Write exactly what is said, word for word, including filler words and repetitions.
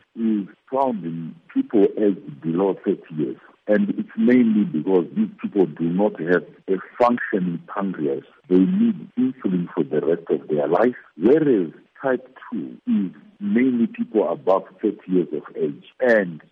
is found in people aged below thirty years. And it's mainly because these people do not have a functioning pancreas. They need insulin for the rest of their life, whereas type two is mainly people above thirty years of age. And